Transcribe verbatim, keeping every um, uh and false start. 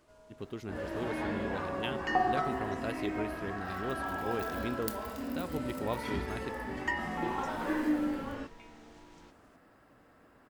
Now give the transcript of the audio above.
і потужних можливостей минулого дня для компрометації пристроїв на iOS, Android та Windows та опублікував свою знахідку.